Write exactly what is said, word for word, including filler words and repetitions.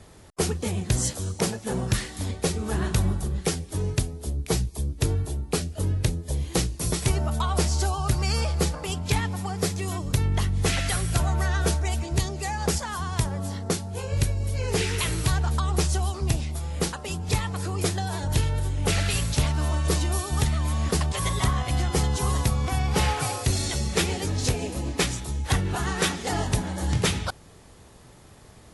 We dance on the floor and around. People always told me, be careful what you do. Don't go around breaking young girls' hearts. And mother always told me, be careful who you love. Be careful what you do. Cause the lie becomes the truth. Hey, the feeling changes. I find love.